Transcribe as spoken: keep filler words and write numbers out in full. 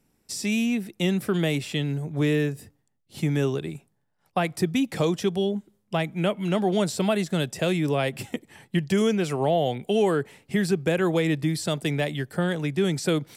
receive information with humility. Like, to be coachable, like, no, number one, somebody's going to tell you, like, you're doing this wrong, or here's a better way to do something that you're currently doing. So